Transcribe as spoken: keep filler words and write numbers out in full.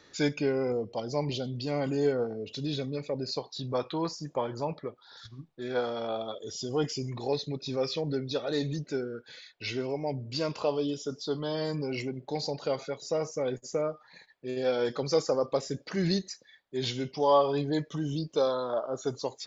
C'est que, par exemple, j'aime bien aller, euh, je te dis, j'aime bien faire des sorties bateau aussi, par exemple. Mhm. Et, euh, et c'est vrai que c'est une grosse motivation de me dire, allez, vite, euh, je vais vraiment bien travailler cette semaine, je vais me concentrer à faire ça, ça et ça. Et, euh, et comme ça, ça va passer plus vite et je vais pouvoir arriver plus vite à, à cette sortie.